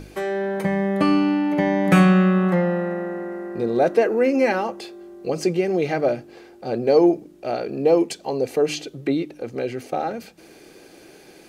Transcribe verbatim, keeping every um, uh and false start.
Then let that ring out. Once again, we have a, a no uh, note on the first beat of measure five.